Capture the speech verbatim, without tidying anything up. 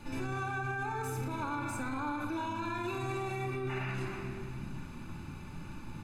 The sparks are flying.